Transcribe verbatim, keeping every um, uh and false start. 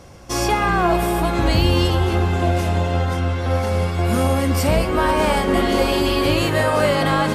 Take my hand and lead, even when I